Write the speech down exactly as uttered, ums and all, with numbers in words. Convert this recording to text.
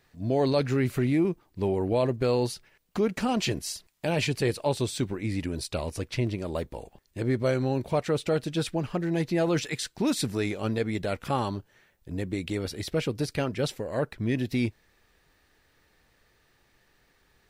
More luxury for you, lower water bills, good conscience. And I should say it's also super easy to install. It's like changing a light bulb. Nebula by Moen Quattro starts at just one hundred nineteen dollars exclusively on Nebula dot com. And Nebula gave us a special discount just for our community.